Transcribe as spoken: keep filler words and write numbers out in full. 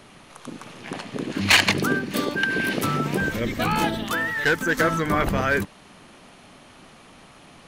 Kannst du ganz normal verhalten.